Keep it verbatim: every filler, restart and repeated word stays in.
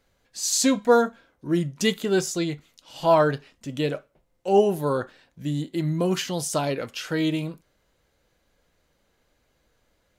Super ridiculously hard to get over the emotional side of trading.